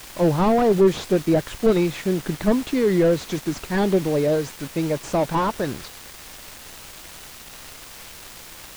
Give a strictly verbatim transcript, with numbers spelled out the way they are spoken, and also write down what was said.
Oh, how I wish that the explanation could come to your ears just as candidly as the thing itself happened.